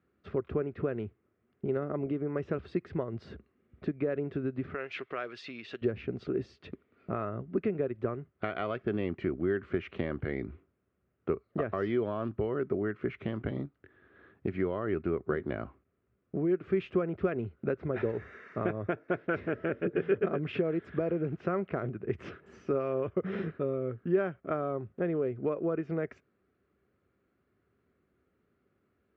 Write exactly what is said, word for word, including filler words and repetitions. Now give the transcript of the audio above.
for twenty twenty. You know, I'm giving myself six months to get into the differential privacy suggestions list. Uh, we can get it done. I, I like the name too, Weird Fish Campaign. The, yes. Are you on board the Weird Fish Campaign? If you are, you'll do it right now. Weird Fish twenty twenty. That's my goal. Uh, I'm sure it's better than some candidates. So, uh, yeah. Um, anyway, what what is next?